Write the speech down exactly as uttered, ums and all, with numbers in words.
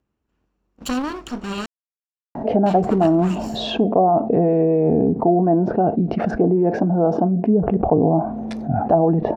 Jeg kender rigtig mange super øh, gode mennesker i de forskellige virksomheder, som virkelig prøver ja. dagligt.